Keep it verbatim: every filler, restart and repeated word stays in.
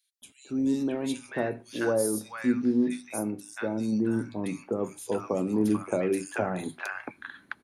Three man-cat whales sitting and standing on top of a military tank.